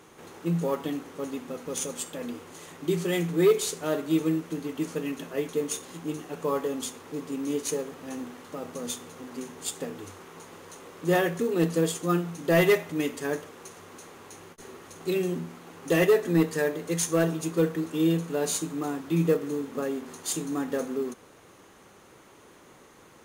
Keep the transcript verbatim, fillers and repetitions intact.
important for the purpose of study. Different weights are given to the different items in accordance with the nature and purpose of the study. There are two methods. One, direct method. In direct method, x bar is equal to A plus sigma dw by sigma w.